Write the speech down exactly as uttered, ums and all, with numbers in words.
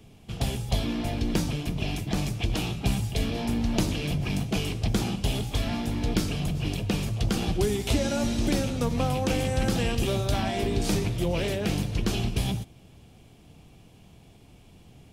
Waking up in the morning and the light is in your head.